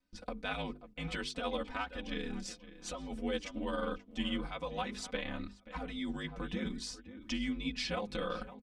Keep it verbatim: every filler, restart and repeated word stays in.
about interstellar packages, some of which were, do you have a lifespan? How do you reproduce? Do you need shelter?